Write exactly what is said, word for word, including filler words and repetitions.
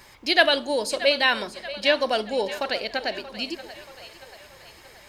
didabal goo so ɓeydama jeegobal goo fota e tataɓe ɗiɗi